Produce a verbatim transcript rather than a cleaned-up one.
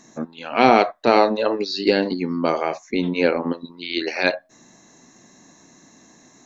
Aɛalṭar-nni ameẓyan yemma ɣef yiniɣem-nni yelhan.